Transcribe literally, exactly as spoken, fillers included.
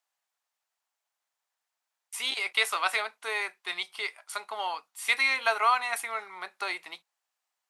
Sí, es que eso, básicamente tenéis que. Son como siete ladrones así en el momento y tenéis